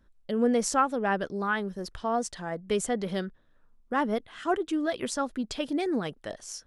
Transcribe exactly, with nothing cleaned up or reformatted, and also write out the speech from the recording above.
And when they saw the rabbit lying with his paws tied, they said to him, "Rabbit, how did you let yourself be taken in like this?"